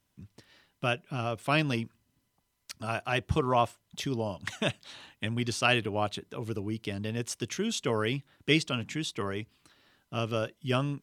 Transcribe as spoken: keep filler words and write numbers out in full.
But uh, finally, uh, I put her off too long, and we decided to watch it over the weekend. And it's the true story, based on a true story, of a young